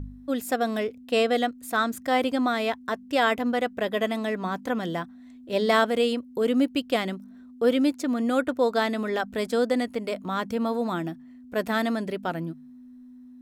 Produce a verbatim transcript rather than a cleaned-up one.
ഉത്സവങ്ങൾ കേവലം സാംസ്കാരികമായ അത്യാഡംബര പ്രകടനങ്ങൾ മാത്രമല്ല, എല്ലാവരെയും ഒരുമിപ്പിക്കാനും ഒരുമിച്ച് മുന്നോട്ട് പോകാനുമുള്ള പ്രചോദനത്തിന്റെ മാധ്യമവുമാണ്, പ്രധാനമന്ത്രി പറഞ്ഞു.